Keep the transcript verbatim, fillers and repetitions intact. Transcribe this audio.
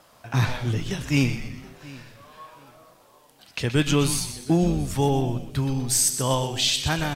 اهل یقین که به جز او و دوست داشتن